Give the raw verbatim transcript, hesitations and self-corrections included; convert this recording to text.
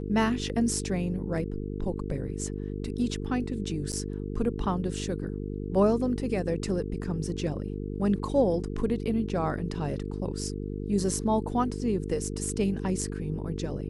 Mash and strain ripe pokeberries. To each pint of juice, put a pound of sugar. Boil them together till it becomes a jelly. When cold, put it in a jar and tie it close. Use a small quantity of this to stain ice cream or jelly.